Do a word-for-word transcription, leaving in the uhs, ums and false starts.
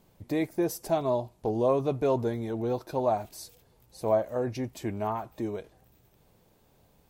Dig this tunnel below the building, it will collapse, so I urge you to not do it.